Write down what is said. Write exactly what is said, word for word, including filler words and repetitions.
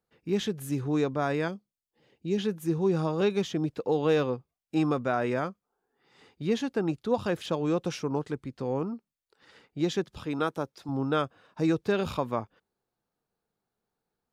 יש את זיהוי הבעיה, יש את זיהוי הרגע שמתעורר עם הבעיה, יש את הניתוח האפשרויות השונות לפתרון, יש את בחינת התמונה היותר רחבה,